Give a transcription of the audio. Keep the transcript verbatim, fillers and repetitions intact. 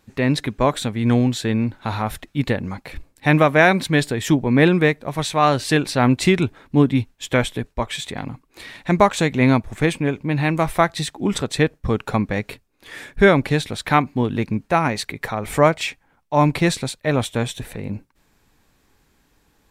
danske bokser, vi nogensinde har haft i Danmark. Han var verdensmester i super mellemvægt og forsvarede selv samme titel mod de største boksestjerner. Han bokser ikke længere professionelt, men han var faktisk ultra tæt på et comeback. Hør om Kesslers kamp mod legendariske Carl Froch og om Kesslers allerstørste fan.